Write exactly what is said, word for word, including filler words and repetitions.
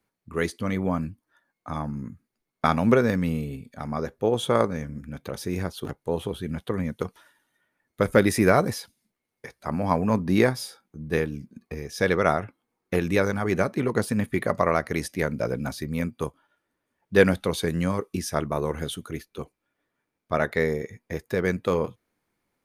Grace veintiuno, um, a nombre de mi amada esposa, de nuestras hijas, sus esposos y nuestros nietos, pues felicidades. Estamos a unos días de eh, celebrar el día de Navidad y lo que significa para la cristiandad el nacimiento de nuestro Señor y Salvador Jesucristo. Para que este evento